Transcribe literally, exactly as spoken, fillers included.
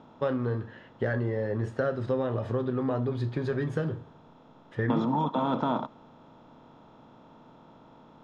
طبعا يعني نستهدف طبعا الافراد اللي هم عندهم ستين سبعين سنه، فاهمني؟ مظبوط اه طبعا.